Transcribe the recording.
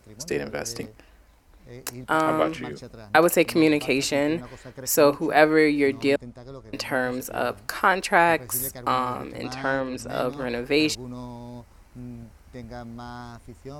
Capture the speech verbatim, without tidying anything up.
state investing? How about you? I would say communication. So whoever you're dealing with in terms of contracts, um, in terms of renovation,